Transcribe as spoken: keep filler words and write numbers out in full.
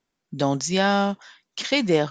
Dandia crée des